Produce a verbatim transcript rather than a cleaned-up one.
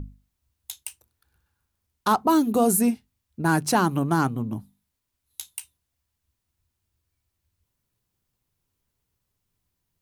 Akpa Ngozi na-acha anụnụ anụnụ.